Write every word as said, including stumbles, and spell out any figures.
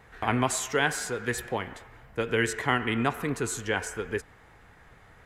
I must stress at this point that there is currently nothing to suggest that this